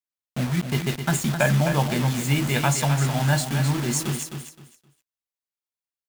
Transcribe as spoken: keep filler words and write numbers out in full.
Son but était principalement d'organiser des rassemblements nationaux des sociétés.